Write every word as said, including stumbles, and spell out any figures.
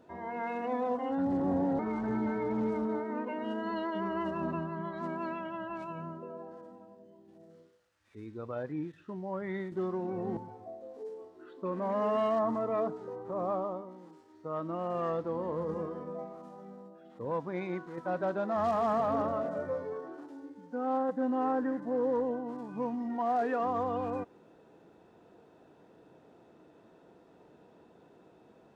Ты говоришь, мой друг, что нам расстаться надо, что выпито до дна, до дна, любовь моя.